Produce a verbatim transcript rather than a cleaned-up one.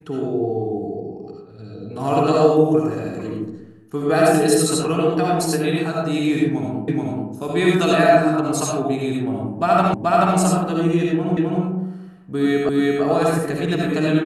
النهارده او بكره تقريبا. فبيبقى قاعد في القسم السكران بتاعه مستنيين حد يجي يضمنه يضمنه فبيفضل قاعد لحد ما صاحبه بيجي يضمنه. بعد ما بعد ما صاحبه ده بيجي يضمنه يضمنه بيبقى واقف في الكابينه بيتكلم